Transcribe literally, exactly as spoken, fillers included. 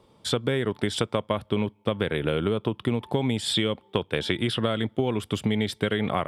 Beirutissa tapahtunutta verilöylyä tutkinut komissio totesi Israelin puolustusministerin